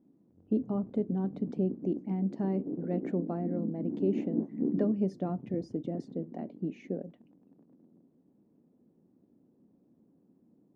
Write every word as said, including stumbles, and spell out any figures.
He opted not to take the antiretroviral medication, though his doctor suggested that he should.